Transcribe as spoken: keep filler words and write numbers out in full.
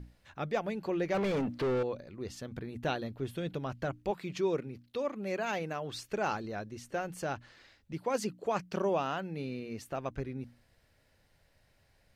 Abbiamo in collegamento, lui è sempre in Italia in questo momento, ma tra pochi giorni tornerà in Australia a distanza di quasi quattro anni, stava per iniziare